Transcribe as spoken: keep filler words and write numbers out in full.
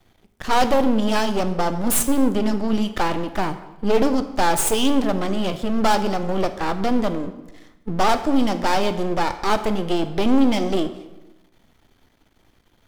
ಖಾದರ್ ಮಿಯಾ ಎಂಬ ಮುಸ್ಲಿಂ ದಿನಗೂಲಿ ಕಾರ್ಮಿಕ ಎಡುಗುತ್ತಾ ಸೇನ್ರ ಮನೆಯ ಹಿಂಬಾಗಿಲ ಮೂಲಕ ಬಂದನು. ಬಾಕುವಿನ ಗಾಯದಿಂದ ಆತನಿಗೆ ಬೆನ್ನಿನಲ್ಲಿ